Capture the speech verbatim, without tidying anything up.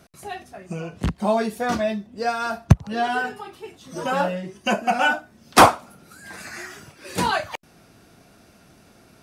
Carl, are you filming? Yeah. Yeah. I'm in my kitchen. Yeah. Yeah.